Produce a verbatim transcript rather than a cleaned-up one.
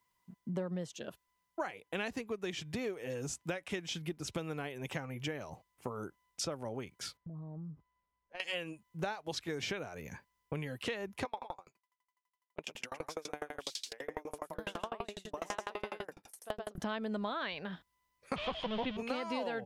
their mischief. Right. And I think what they should do is that kid should get to spend the night in the county jail for several weeks. Um, and that will scare the shit out of you. When you're a kid, come on. Bunch of drunks in there, bunch of scary motherfuckers. No, you should have to spend some time in the mine. When people oh, can't no. do their